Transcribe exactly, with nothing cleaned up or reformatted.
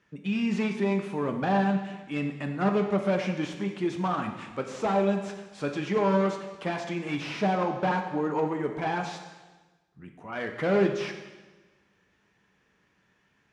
An easy thing for a man in another profession to speak his mind, but silence, such as yours, casting a shadow backward over your past, require courage.